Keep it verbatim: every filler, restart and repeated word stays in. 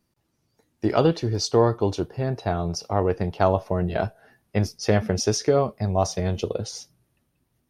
The other two historical Japantowns are within California, in San Francisco and Los Angeles.